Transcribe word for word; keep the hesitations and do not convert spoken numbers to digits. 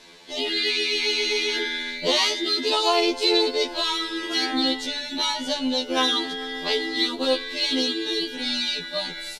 There's no joy to be found when your two man's on the ground, when you're working in the three-foot